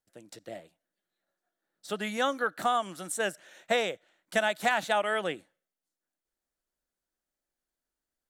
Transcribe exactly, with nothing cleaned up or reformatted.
thing today. So the younger comes and says, hey, can I cash out early?